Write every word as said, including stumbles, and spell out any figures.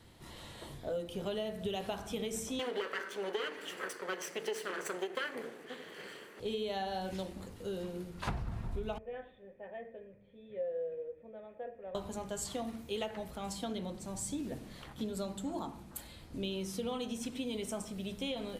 euh, qui relève de la partie récit ou de la partie modèle. Je pense qu'on va discuter sur l'ensemble des thèmes. Et euh, donc, euh, le langage, ça reste un outil euh, fondamental pour la représentation et la compréhension des mondes sensibles qui nous entourent. Mais selon les disciplines et les sensibilités,